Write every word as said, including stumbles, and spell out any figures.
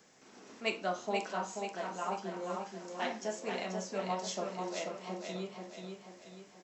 make the whole class like laugh, you know, like just make the atmosphere more cheerful and happy, happy, happy.